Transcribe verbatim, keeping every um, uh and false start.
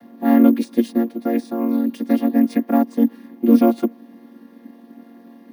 logistyczne tutaj są, czy też agencje pracy. Dużo osób